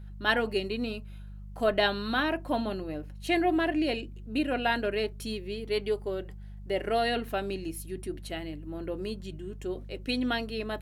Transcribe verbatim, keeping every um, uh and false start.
mar ogendini koda mar Commonwealth. Chenro mar liel biro landore T V, radio kod The Royal Family's YouTube channel mondo mi ji duto e piny mangima